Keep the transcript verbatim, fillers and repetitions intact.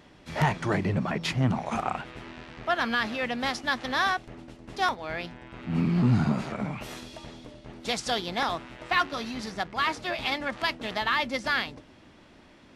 Hacked right into my channel, huh? But I'm not here to mess nothing up. Don't worry. Just so you know, Falco uses a blaster and reflector that I designed.